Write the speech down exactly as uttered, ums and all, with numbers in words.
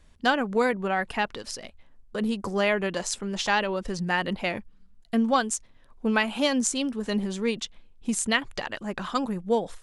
Not a word would our captive say, but he glared at us from the shadow of his matted hair, and once, when my hand seemed within his reach, he snapped at it like a hungry wolf.